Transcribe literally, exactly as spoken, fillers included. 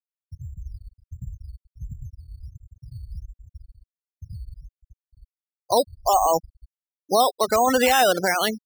Oh, uh-oh. Well, we're going to the island, apparently.